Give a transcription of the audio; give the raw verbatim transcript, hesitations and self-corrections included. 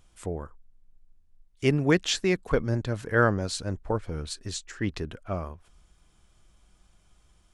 four. In which the equipment of Aramis and Porthos is treated of.